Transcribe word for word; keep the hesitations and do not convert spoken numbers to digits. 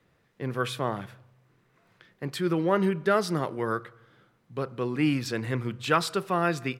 in verse five. And to the one who does not work, but believes in him who justifies the